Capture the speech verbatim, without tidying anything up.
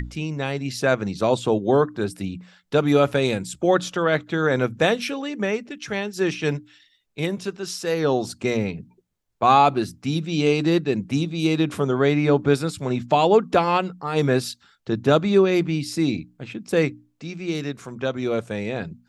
nineteen ninety-seven. He's also worked as the W F A N sports director and eventually made the transition into the sales game. Bob has deviated and deviated from the radio business when he followed Don Imus to W A B C. I should say deviated from W F A N